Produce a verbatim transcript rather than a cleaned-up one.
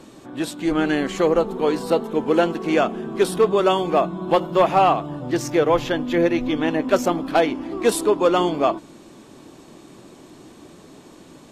जिसकी मैंने शोहरत को, इज्जत को बुलंद किया, किसको बुलाऊंगा? वद्दुहा, जिसके रोशन चेहरे की मैंने कसम खाई, किसको बुलाऊंगा?